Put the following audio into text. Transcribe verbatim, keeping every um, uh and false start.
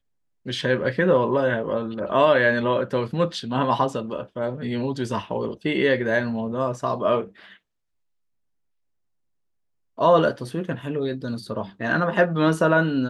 مش هيبقى كده والله، هيبقى ال... اه يعني لو انت ما بتموتش مهما حصل بقى، فاهم؟ يموت ويصحوا في ايه يا جدعان؟ الموضوع صعب قوي. اه لا، التصوير كان حلو جدا الصراحه. يعني انا بحب مثلا